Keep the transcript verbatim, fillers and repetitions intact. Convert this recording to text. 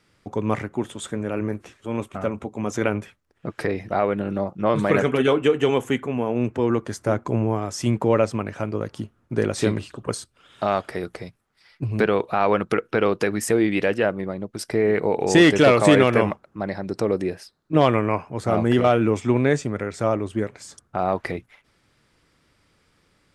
con más recursos generalmente. Es un hospital Ah, un poco más grande. ok. Ah, bueno, no, no, Pues, por ejemplo, imagínate. yo, yo, yo me fui como a un pueblo que está como a cinco horas manejando de aquí, de la Ciudad de Sí. México, pues. Ah, ok, ok. Ujú. Pero, ah, bueno, pero, pero te fuiste a vivir allá, me imagino pues que, o, o Sí, te claro, sí, tocaba no, irte ma- no. manejando todos los días. No, no, no. O sea, Ah, me ok. iba los lunes y me regresaba los viernes. Ah, ok.